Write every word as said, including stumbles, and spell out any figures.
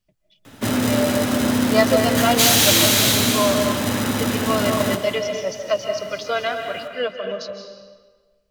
le hace tan mal ese tipo, este tipo de comentarios hacia, hacia su persona, por ejemplo los famosos.